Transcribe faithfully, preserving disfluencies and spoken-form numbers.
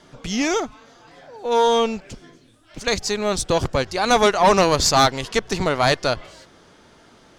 Bier und vielleicht sehen wir uns doch bald. Die Anna wollte auch noch was sagen. Ich gebe dich mal weiter.